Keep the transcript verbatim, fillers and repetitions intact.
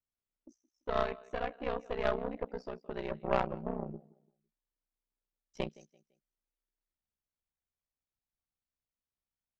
Só que será que eu seria a única pessoa que poderia voar no mundo? Sim.